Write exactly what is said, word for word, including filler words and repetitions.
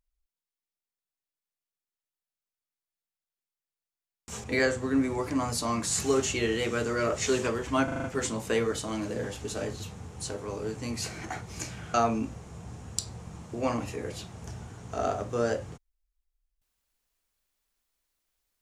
Hey guys, we're going to be working on the song Slow Cheetah today by the Red Hot Chili Peppers, my personal favorite song of theirs, besides several other things. um, one of my favorites. Uh, but